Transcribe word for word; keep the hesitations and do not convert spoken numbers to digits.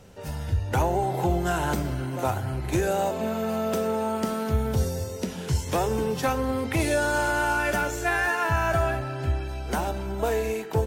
Đau khổ ngàn vạn kiếp, vầng trăng kia ai đã sẽ đôi làm mây cuốn